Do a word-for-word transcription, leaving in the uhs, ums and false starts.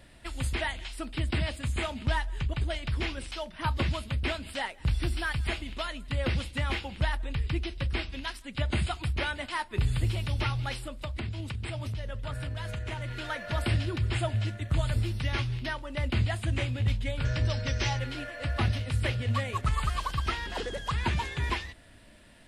It was fat, some kids dancing, some rap, but play it cool and scope how the ones with guns act. Cause not everybody there was down for rapping. You get the clip and knocks together, something's bound to happen. They can't go out like some fucking fools, so instead of busting raps, gotta feel like busting you. So if you caught a beat down, now and then, that's the name of the game. And don't get mad at me if I didn't say your name.